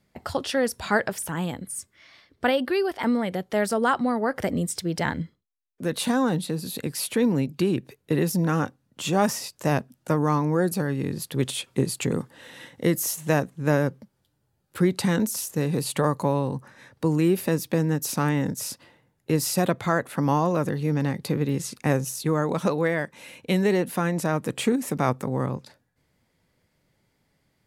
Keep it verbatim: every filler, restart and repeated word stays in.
culture is part of science. But I agree with Emily that there's a lot more work that needs to be done. The challenge is extremely deep. It is not just that the wrong words are used, which is true. It's that the pretense, the historical belief has been that science is set apart from all other human activities, as you are well aware, in that it finds out the truth about the world.